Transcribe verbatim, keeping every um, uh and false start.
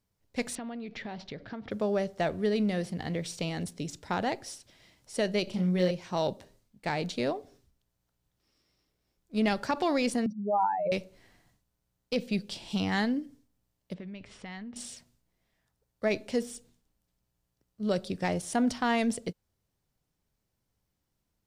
Pick someone you trust, you're comfortable with, that really knows and understands these products so they can really help guide you. You know, a couple reasons why, if you can, if it makes sense, right? Because look, you guys, sometimes it's